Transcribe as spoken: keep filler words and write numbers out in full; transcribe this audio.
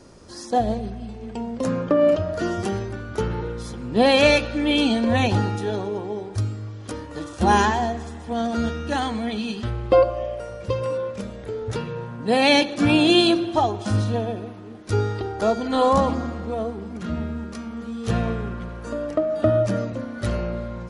Say, so make me an angel that flies from Montgomery. Make me a poster of an old road.